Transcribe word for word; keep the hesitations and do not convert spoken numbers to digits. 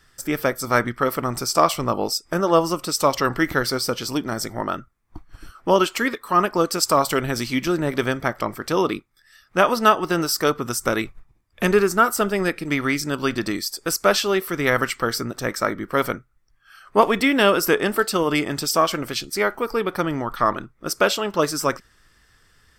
the effects of ibuprofen on testosterone levels and the levels of testosterone precursors such as luteinizing hormone. While it is true that chronic low testosterone has a hugely negative impact on fertility, that was not within the scope of the study, and it is not something that can be reasonably deduced, especially for the average person that takes ibuprofen. What we do know is that infertility and testosterone deficiency are quickly becoming more common, especially in places like